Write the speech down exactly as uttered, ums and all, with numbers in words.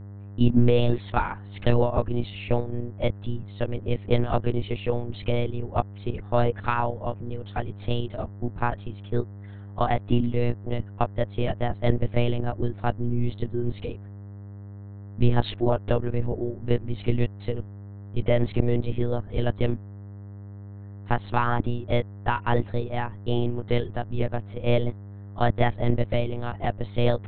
I et mailsvar skriver organisationen, at de som en F N-organisation skal leve op til høje krav om neutralitet og upartiskhed, og at de løbende opdaterer deres anbefalinger ud fra den nyeste videnskab. Vi har spurgt W H O, hvem vi skal lytte til, de danske myndigheder eller dem. Har svaret de, at der aldrig er en model, der virker til alle, og at deres anbefalinger er baseret